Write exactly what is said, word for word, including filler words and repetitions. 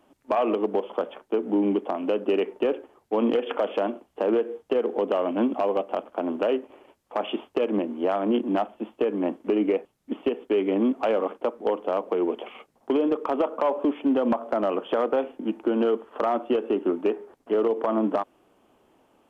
barlığı boşqa çıktı. Bugünkü tanda direkler onu eş kaşan Sovetler Odağı'nın alga tatkanınday faşistlermen, yani natsistlermen birge üsses begenin ayaqtap ortağa koyup otur. Bu endi Kazak halkı üçün de maktanarlık şağıday. Ütkönü Fransiya sekildi. Avrupa'nın